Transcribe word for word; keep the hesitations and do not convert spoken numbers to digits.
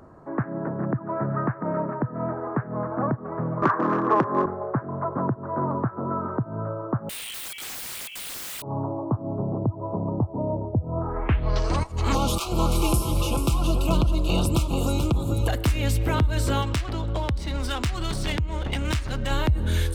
Можливо, квітне, чи може травень, я знову вину. Такі справи забуду осінь, забуду зиму і не згадаю.